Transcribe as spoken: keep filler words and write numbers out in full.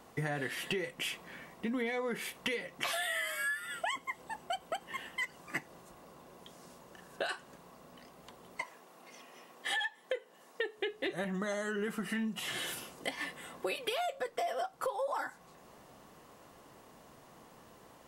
We had a stitch. Didn't we have a stitch? That's magnificent. We did, but they look cooler.